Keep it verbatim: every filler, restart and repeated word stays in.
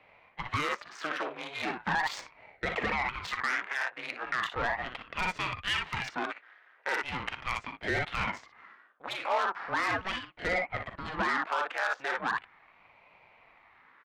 Yes, social media first. And then on Instagram at the underscore Uncontested and Facebook at the Uncontested Podcast. We are proudly part of the Blue Wire Podcast Network.